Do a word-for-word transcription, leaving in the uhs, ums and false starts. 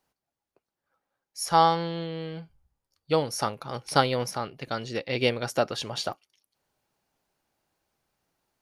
さんよんさんかな、さんよんさんって感じで、えーゲームがスタートしました。